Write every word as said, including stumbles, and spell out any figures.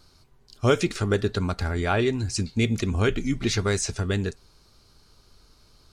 Häufig verwendete Materialien sind neben dem heute üblicherweise verwendeten